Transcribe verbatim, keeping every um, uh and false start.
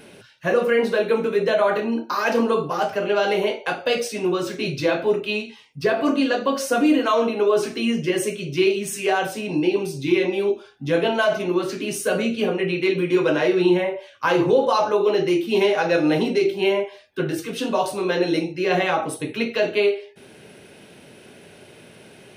Hello friends, welcome to Vidya dot in. आज हम लोग बात करने वाले हैं एपेक्स यूनिवर्सिटी जयपुर की। जयपुर की लगभग सभी रिनाउंड यूनिवर्सिटीज जैसे कि JECRC, names, JNU, Jagannath university, सभी की हमने डिटेल वीडियो बनाई हुई है। आई होप आप लोगों ने देखी है। अगर नहीं देखी है तो डिस्क्रिप्शन बॉक्स में मैंने लिंक दिया है, आप उस पर क्लिक करके